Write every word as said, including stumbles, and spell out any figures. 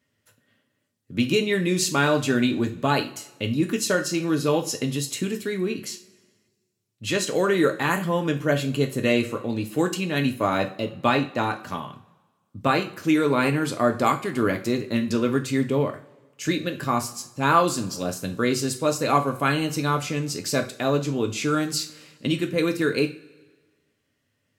Begin your new smile journey with Byte, and you could start seeing results in just two to three weeks. Just order your at-home impression kit today for only fourteen ninety-five at byte dot com. Byte clear aligners are doctor-directed and delivered to your door. Treatment costs thousands less than braces, plus they offer financing options, accept eligible insurance, and you could pay with your A-